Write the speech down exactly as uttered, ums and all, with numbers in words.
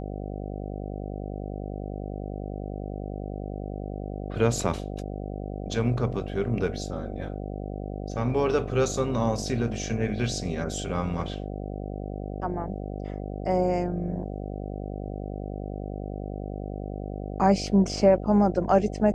Pırasa. Camı kapatıyorum da bir saniye. Sen bu arada pırasanın ağasıyla düşünebilirsin, yani süren var. Tamam. Ee, ay şimdi şey yapamadım. Aritmetik